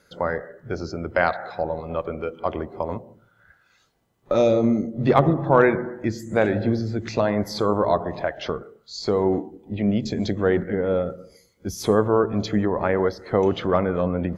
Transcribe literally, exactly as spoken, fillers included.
That's why this is in the bad column and not in the ugly column. Um, the ugly part is that it uses a client-server architecture. So you need to integrate a, a server into your iOS code to run it on the